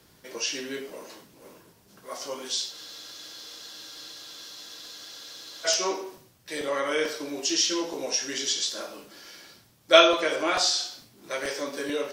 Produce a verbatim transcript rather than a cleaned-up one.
posible por, por razones. Caso te lo agradezco muchísimo como si hubieses estado, dado que además la vez anterior